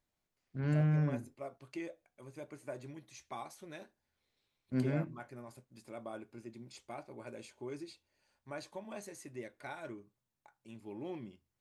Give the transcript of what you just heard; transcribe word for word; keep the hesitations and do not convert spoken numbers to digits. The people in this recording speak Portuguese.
Para ter mais, Hum, pra, porque você vai precisar de muito espaço, né? Que a uhum, máquina nossa de trabalho precisa de muito espaço para guardar as coisas. Mas como o S S D é caro em volume,